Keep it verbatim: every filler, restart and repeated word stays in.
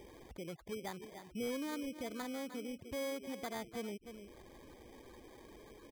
que les cuidan. Me uno a mis hermanos obispos para hacerles